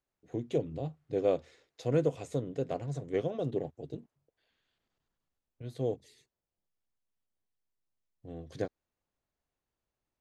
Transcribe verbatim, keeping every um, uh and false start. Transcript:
볼 게 없나? 내가 전에도 갔었는데 난 항상 외곽만 돌았거든. 그래서 어, 그냥